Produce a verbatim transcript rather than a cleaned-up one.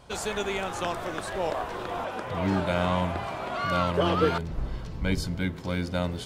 This into the end zone for the score. We were down, down early, and made some big plays down the